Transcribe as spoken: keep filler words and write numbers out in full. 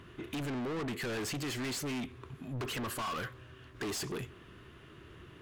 even more because he just recently became a father, basically.